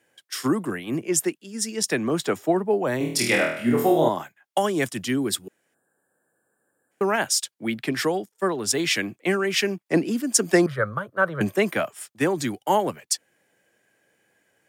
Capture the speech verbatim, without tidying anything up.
TruGreen is the easiest and most affordable way to get a beautiful lawn. All you have to do is the rest. Weed control, fertilization, aeration, and even some things you might not even think of. They'll do all of it.